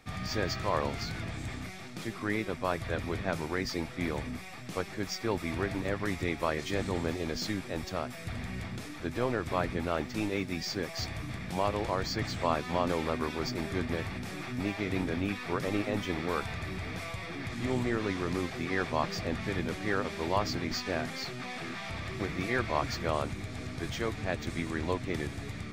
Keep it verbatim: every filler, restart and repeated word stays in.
says Carls. To create a bike that would have a racing feel, but could still be ridden every day by a gentleman in a suit and tie. The donor bike, a nineteen eighty-six, model R sixty-five monolever, was in good nick, negating the need for any engine work. Fuel merely removed the airbox and fitted a pair of velocity stacks. With the airbox gone, the choke had to be relocated,